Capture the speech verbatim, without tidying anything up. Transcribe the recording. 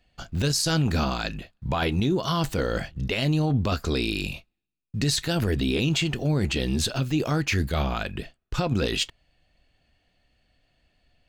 The Sun God by new author Daniel Buckley. Discover the ancient origins of the Archer God. Published